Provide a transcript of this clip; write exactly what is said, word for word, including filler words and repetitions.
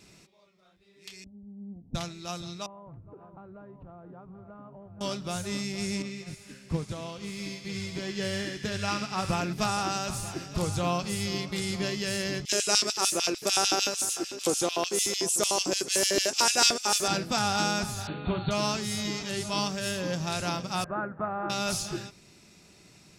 الله علیک یا ام البنین کجایی میوه دلم ابوالفضل کجایی میوه دلم ابوالفضل کجایی صاحب علم ابوالفضل کجایی ای ماه حرم ابوالفضل